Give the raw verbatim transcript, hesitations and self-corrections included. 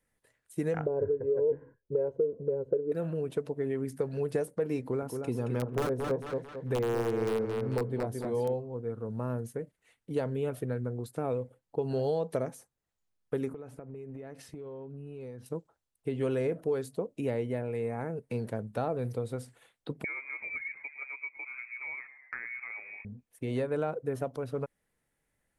Sin embargo, yo me ha, ser- me ha servido mucho porque yo he visto muchas películas que ya me han puesto de motivación o de romance y a mí al final me han gustado, como otras películas también de acción y eso que yo le he puesto y a ella le han encantado. Entonces, tú, pu- si ella es de, la, de esa persona